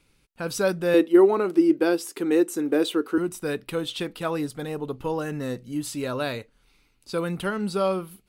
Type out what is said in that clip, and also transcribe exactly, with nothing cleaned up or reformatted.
have said that you're one of the best commits and best recruits that Coach Chip Kelly has been able to pull in at U C L A. So in terms of